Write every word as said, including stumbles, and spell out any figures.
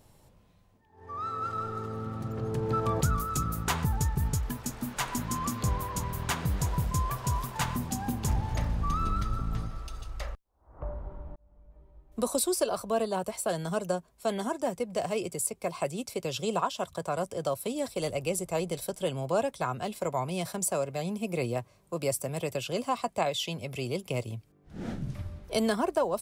بخصوص الأخبار اللي هتحصل النهاردة، فالنهاردة هتبدأ هيئة السكة الحديد في تشغيل عشر قطارات إضافية خلال أجازة عيد الفطر المبارك لعام ألف وأربعمائة وخمسة وأربعين هجرية، وبيستمر تشغيلها حتى عشرين إبريل الجاري. النهاردة